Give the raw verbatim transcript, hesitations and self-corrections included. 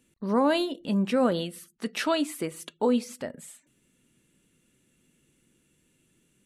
Roy enjoys the choicest oysters.